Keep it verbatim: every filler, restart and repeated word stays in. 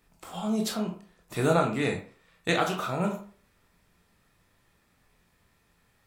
포항이 참 대단한 게 아주 강한